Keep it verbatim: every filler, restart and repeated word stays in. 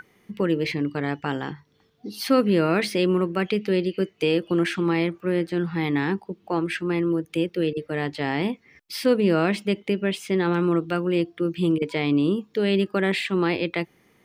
পরিবেশন করার পালা। সো ভিউয়ার্স, এই মুরব্বাটি তৈরি করতে কোনো সময়ের প্রয়োজন হয় না, খুব কম সময়ের মধ্যে তৈরি করা যায়। সো ভিউয়ার্স, দেখতে পাচ্ছেন আমার মুরব্বাগুলি একটু ভেঙে যায়নি। তৈরি করার সময় এটা